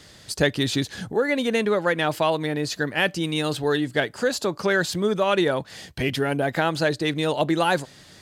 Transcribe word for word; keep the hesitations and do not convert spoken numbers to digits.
tech issues. We're going to get into it right now. Follow me on Instagram at D Neals, where you've got crystal clear, smooth audio. Patreon dot com slash Dave Neal. I'll be live